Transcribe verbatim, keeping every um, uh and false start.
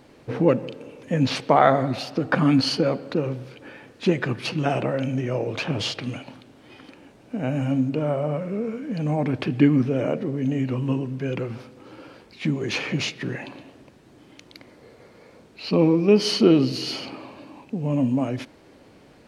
What inspires the concept of Jacob's ladder in the Old Testament. And uh, in order to do that, we need a little bit of Jewish history. So this is one of my